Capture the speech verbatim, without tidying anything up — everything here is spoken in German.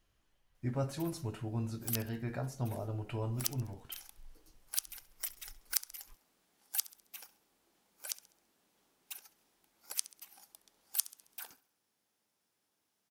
Vibrationsmotoren sind in der Regel ganz normale Motoren mit Unwucht.